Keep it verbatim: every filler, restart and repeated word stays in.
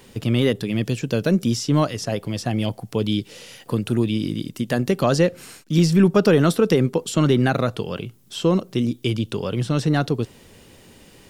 che mi hai detto che mi è piaciuta tantissimo, e sai, come sai mi occupo di con Toulouse di, di, di tante cose. Gli sviluppatori del nostro tempo sono dei narratori, sono degli editori. Mi sono segnato così.